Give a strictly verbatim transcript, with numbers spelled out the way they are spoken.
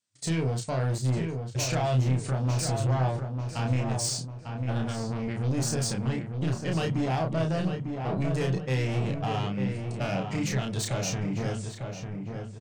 too, as far as the astrology from us as well. I mean, it's, I don't know when we release this, it might, you know, it might be out by then, but we did a um, uh, Patreon discussion with